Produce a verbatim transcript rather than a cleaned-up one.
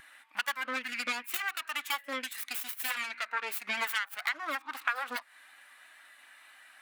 Вот это вот медведевое тело, которое часть логической системы, которая сигнализация, оно у нас будет расположено